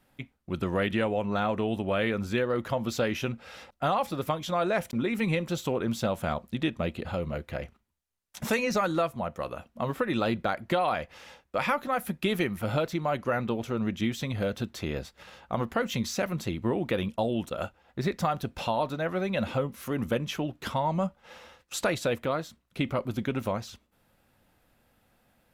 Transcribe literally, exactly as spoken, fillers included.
with the radio on loud all the way and zero conversation. And after the function, I left him, leaving him to sort himself out. He did make it home okay. The thing is, I love my brother. I'm a pretty laid-back guy. But how can I forgive him for hurting my granddaughter and reducing her to tears? I'm approaching seventy. We're all getting older. Is it time to pardon everything and hope for eventual karma? Stay safe, guys. Keep up with the good advice.